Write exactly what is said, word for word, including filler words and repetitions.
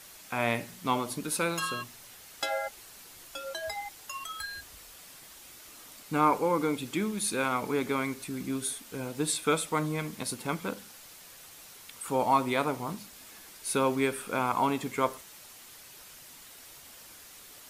a normal synthesizer. So now what we're going to do is uh, we are going to use uh, this first one here as a template for all the other ones. So we have uh, only to drop